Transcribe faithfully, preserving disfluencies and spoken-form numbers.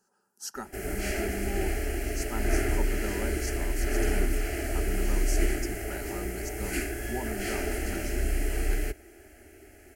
scrapping it and more Spanish Copa del Rey style system of having the lowest seeded team play at home, and it's done one and done potentially.